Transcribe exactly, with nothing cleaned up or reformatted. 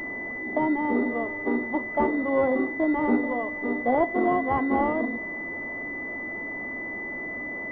Semengo, buscando el semengo, que por amor